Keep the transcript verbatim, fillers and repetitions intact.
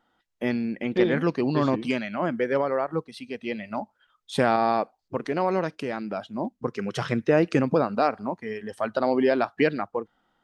en, en querer Sí, lo que uno sí, no sí. tiene, ¿no? En vez de valorar lo que sí que tiene, ¿no? O sea, ¿por qué no valoras que andas, ¿no? Porque mucha gente hay que no puede andar, ¿no? Que le falta la movilidad en las piernas.